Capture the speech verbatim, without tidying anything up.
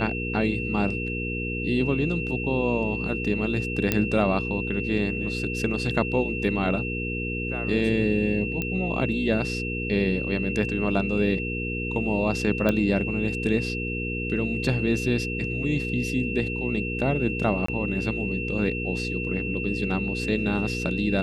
abismal. Y volviendo un poco al tema del estrés del trabajo, creo que no se, se nos escapó un tema, ¿verdad? Claro que sí. Eh, ¿vos cómo harías? Eh, obviamente estuvimos hablando de cómo hacer para lidiar con el estrés, pero muchas veces es muy difícil desconectar del trabajo en esos momentos de ocio. Por ejemplo, mencionamos cenas, salidas.